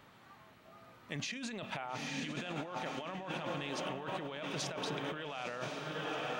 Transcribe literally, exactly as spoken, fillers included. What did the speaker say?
In choosing a path, you would then work at one or more companies and work your way up the steps of the career ladder